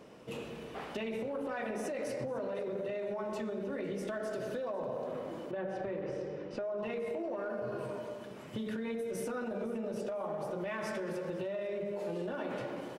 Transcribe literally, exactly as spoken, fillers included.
Day four, five, and six correlate with day one, two, and three. He starts to fill that space. So on day four, he creates the sun, the moon, and the stars, the masters of the day and the night.